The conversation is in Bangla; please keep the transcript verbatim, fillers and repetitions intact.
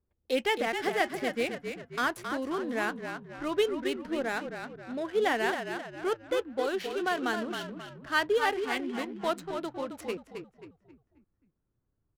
এটা দেখা যাচ্ছে যে আজ তরুণরা, প্রবীণ বৃদ্ধরা, মহিলারা, প্রত্যেক বয়সসীমার মানুষ খাদি আর হ্যান্ডলুম পছন্দ করছে।